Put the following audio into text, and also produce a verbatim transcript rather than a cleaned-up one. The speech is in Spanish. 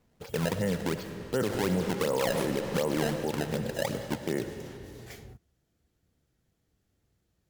emergencias, pero fue mucho trabajo y está bien por lo general, así que